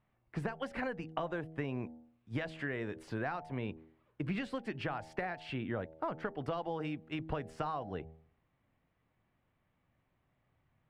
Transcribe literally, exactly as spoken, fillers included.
Because that was kind of the other thing yesterday that stood out to me. If you just looked at Ja's stat sheet, you're like, oh, triple-double, he, he played solidly.